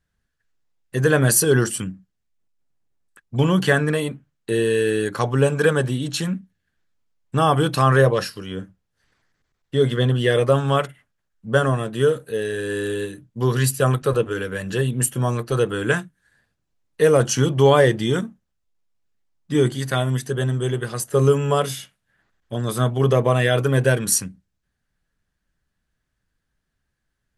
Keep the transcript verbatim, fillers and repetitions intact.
Edilemezse ölürsün. Bunu kendine e, kabullendiremediği için ne yapıyor? Tanrı'ya başvuruyor. Diyor ki benim bir yaradan var. Ben ona diyor e, bu Hristiyanlıkta da böyle bence. Müslümanlıkta da böyle. El açıyor, dua ediyor. Diyor ki Tanrım işte benim böyle bir hastalığım var. Ondan sonra burada bana yardım eder misin?